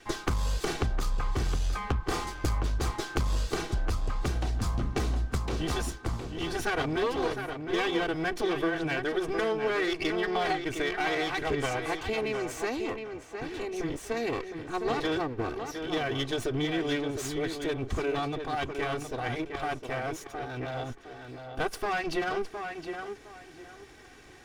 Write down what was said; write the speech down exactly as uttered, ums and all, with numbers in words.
You just, you just had a mental, yeah, you had a mental aversion there. There was no way in your mind you could say, I hate comebacks. I can't even say it. I can't even say it. I love comebacks. Yeah, you just immediately switched it and put it on the podcast, and I hate podcasts, and uh, that's fine, Jim. That's fine, Jim.